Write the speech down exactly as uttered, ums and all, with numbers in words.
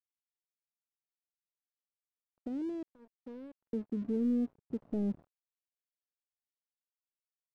Самое большое произведение стихов.